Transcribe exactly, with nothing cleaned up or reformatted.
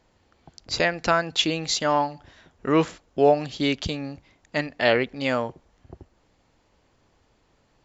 SAM Tan Chin Siong Ruth Wong Hie King and Eric Neo